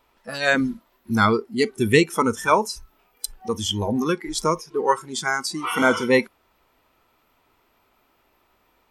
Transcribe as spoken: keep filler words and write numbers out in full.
Um, nou, je hebt de Week van het Geld. Dat is landelijk, is dat, de organisatie. Vanuit de Week